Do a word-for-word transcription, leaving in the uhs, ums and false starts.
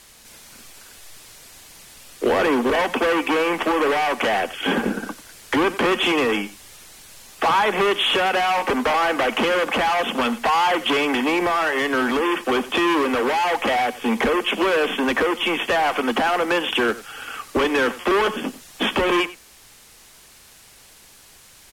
What a well-played game for the Wildcats. Good pitching, a five-hit shutout combined by Caleb Cowles went five. James Niemeyer in relief with two. And the Wildcats and Coach Bliss and the coaching staff in the town of Minster win their fourth state